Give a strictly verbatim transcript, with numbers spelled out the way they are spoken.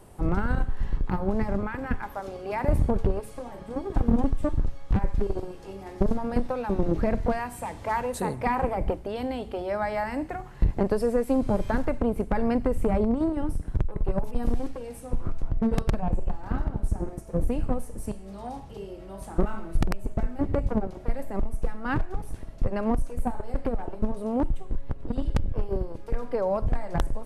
mamá, a una hermana, a familiares, porque esto ayuda mucho a que en algún momento la mujer pueda sacar esa sí. carga que tiene y que lleva ahí adentro. Entonces es importante, principalmente si hay niños, porque obviamente eso lo trasladamos a nuestros hijos si no eh, nos amamos. Principalmente como mujeres tenemos que amarnos, tenemos que saber que valemos mucho y eh, creo que otra de las cosas